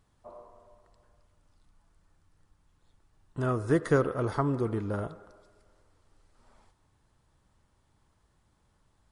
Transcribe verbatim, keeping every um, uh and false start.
Now dhikr, alhamdulillah,